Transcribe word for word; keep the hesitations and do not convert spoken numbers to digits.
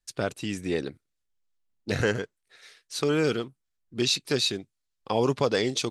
Ekspertiz diyelim. Soruyorum. Beşiktaş'ın Avrupa'da en çok